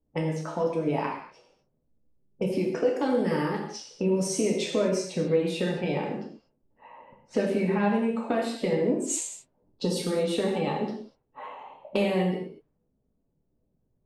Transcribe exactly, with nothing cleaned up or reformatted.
and it's called React. If you click on that, you will see a choice to raise your hand. So if you have any questions, just raise your hand. And